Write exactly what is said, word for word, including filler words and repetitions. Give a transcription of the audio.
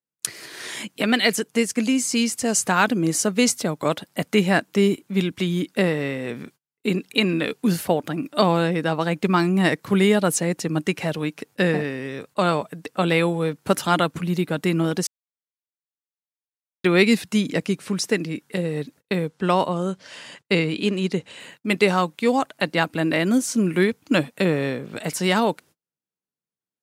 Jamen altså, det skal lige siges til at starte med, så vidste jeg jo godt, at det her, det ville blive øh, en, en udfordring. Og øh, der var rigtig mange kolleger, der sagde til mig, det kan du ikke. Øh, og at lave portrætter af politikere, det er noget af det. Det var ikke, fordi jeg gik fuldstændig øh, øh, blåøjet øh, ind i det. Men det har jo gjort, at jeg blandt andet sådan løbende, øh, altså jeg har jo